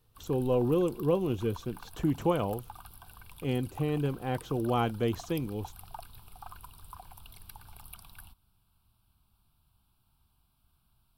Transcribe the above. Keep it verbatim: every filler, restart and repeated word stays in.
axle low rolling resistance two twelve and tandem axle wide base singles.